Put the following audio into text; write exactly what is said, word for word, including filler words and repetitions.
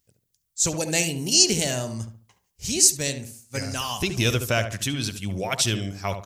So when they need him, he's been phenomenal. Yeah. I think the other factor, too, is if you watch him, how